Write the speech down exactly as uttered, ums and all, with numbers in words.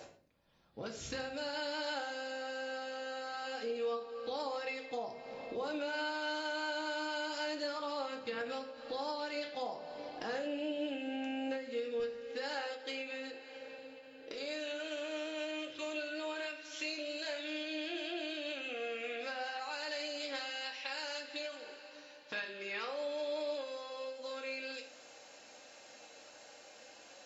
والسماء والطارق وما أدراك ما الطارق النجم الثاقب إن كل نفس لما عليها حافظ فلينظر